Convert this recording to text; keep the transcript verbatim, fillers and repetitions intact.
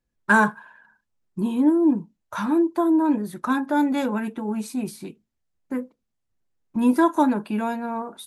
あ、煮るん、簡単なんですよ。簡単で割と美味しいし。で、煮魚嫌いな